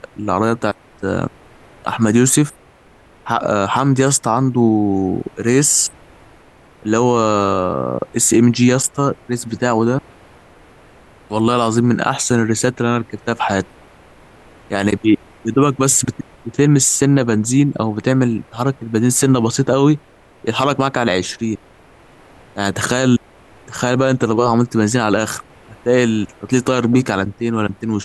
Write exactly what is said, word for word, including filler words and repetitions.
العربيه بتاعت احمد يوسف. ح- حمدي يا اسطى عنده ريس اللي هو اس ام جي يا اسطى، الريس بتاعه ده والله العظيم من احسن الريسات اللي انا ركبتها في حياتي. يعني بي- بيدوبك بس بت- بتلمس سنه بنزين او بتعمل حركه بنزين سنه بسيطه قوي، يتحرك معاك على عشرين. يعني تخيل، تخيل بقى انت لو بقى عملت بنزين على الاخر، هتلاقي ال- هتلاقيه طاير بيك على ميتين ولا ميتين